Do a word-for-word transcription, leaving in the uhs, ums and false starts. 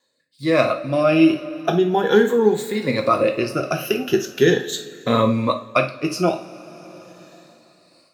Yeah, my I mean, my overall feeling about it is that I think it's good. Um, I, it's not